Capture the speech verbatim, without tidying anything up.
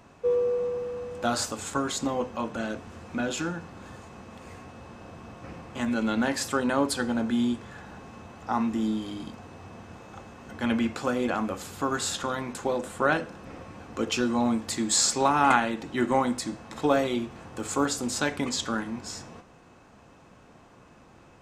That's the first note of that measure. And then the next three notes are going to be on the going to be played on the first string, twelfth fret, but you're going to slide, you're going to play the first and second strings